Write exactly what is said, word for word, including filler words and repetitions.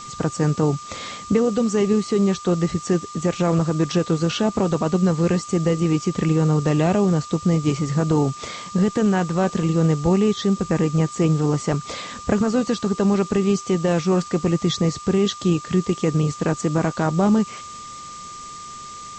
процентаў. Белы дом заявіў сёння, што дэфіцыт дзяржаўнага бюджэту ЗША праўдападобна вырасце да дзевяці трыльёнаў даляраў у наступныя дзесяць гадоў. Гэта на два трыльёны болей, чым папярэдне ацэньвалася. Прагназуецца, што гэта можа прывесці да жорсткай палітычнай спрэчкі і крытыкі адміністрацыі Барака Абамы